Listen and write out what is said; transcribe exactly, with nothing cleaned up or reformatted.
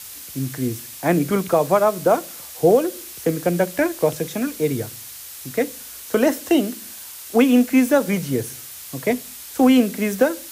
increase, and it will cover up the whole semiconductor cross-sectional area. Okay, so let's think we increase the V G S. Okay, so we increase the